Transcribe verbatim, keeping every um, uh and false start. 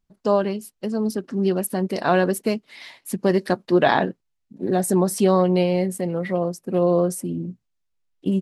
actores, eso me sorprendió bastante. Ahora ves que se puede capturar las emociones en los rostros y, y